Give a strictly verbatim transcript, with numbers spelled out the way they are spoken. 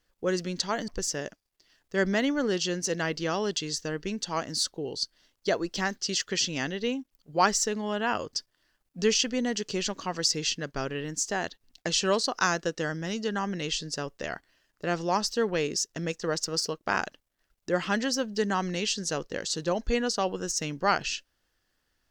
what is being taught in Opposite. There are many religions and ideologies that are being taught in schools, yet we can't teach Christianity? Why single it out? There should be an educational conversation about it instead. I should also add that there are many denominations out there that have lost their ways and make the rest of us look bad. There are hundreds of denominations out there, so don't paint us all with the same brush.